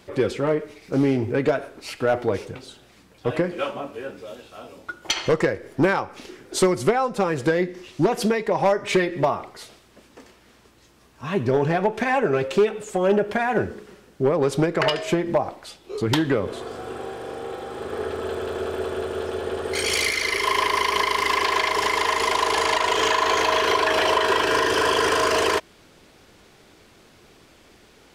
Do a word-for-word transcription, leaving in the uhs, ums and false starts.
This, right? I mean, they got scrap like this. Okay? You don't want bins, I, I don't. Okay, now, so it's Valentine's Day. Let's make a heart-shaped box. I don't have a pattern. I can't find a pattern. Well, let's make a heart-shaped box. So here goes.